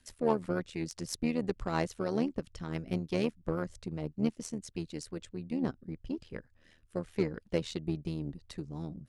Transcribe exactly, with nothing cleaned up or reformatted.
four virtues, disputed the prize for a length of time, and gave birth to magnificent speeches which we do not repeat here, for fear they should be deemed too long.